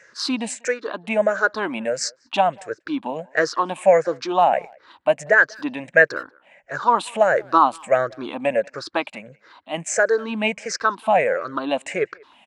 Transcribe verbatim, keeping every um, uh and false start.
See, the street at the Omaha terminus jumped with people as on the fourth of July, but that didn't matter. A horsefly buzzed round me a minute prospecting, and suddenly made his campfire on my left hip,